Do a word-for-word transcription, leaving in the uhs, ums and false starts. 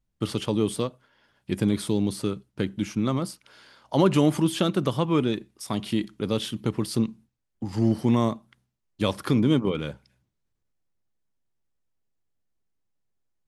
fırsat çalıyorsa yeteneksiz olması pek düşünülemez. Ama John Frusciante daha böyle sanki Red Hot Chili Peppers'ın ruhuna yatkın değil mi böyle?